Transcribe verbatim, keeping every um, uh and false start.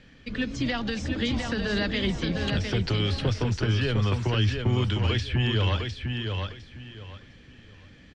Avec le petit verre de spritz de l'apéritif. Cette soixante-seizième Foire Expo de Bressuire.